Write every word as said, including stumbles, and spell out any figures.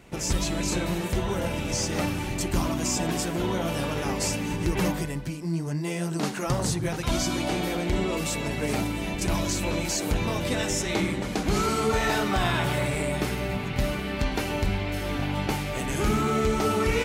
Since you returned with the word that you said, took all of the sins of the world that were lost. You were broken and beaten, you were nailed to a cross. You grabbed the keys of the kingdom and you rose from the grave. Did all this for me, so what more can I say? Who am I?